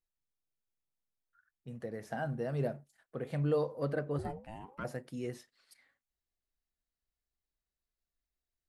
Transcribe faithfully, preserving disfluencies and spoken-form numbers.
Interesante. Ah, mira, por ejemplo, otra cosa que pasa aquí es